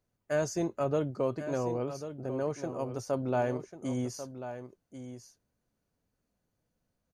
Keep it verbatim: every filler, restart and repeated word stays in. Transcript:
As in other Gothic As novels, the Gothic notion novels, of the sublime is